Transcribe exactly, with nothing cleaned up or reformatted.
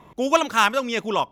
กูก็รำคาญไม่ต้องเมียกูหรอก